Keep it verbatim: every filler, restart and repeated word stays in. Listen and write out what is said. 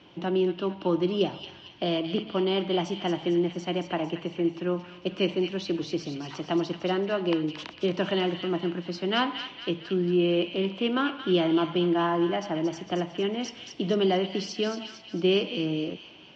El Ayuntamiento podría eh, disponer de las instalaciones necesarias para que este centro, este centro se pusiese en marcha. Estamos esperando a que el director general de Formación Profesional estudie el tema y además venga a Ávila a ver las instalaciones y tome la decisión de eh,